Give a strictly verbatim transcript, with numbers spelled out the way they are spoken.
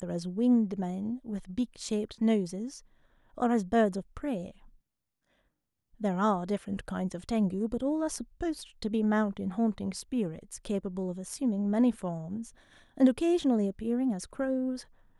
either as winged men with beak-shaped noses, or as birds of prey. There are different kinds of Tengu, but all are supposed to be mountain-haunting spirits capable of assuming many forms, and occasionally appearing as crows,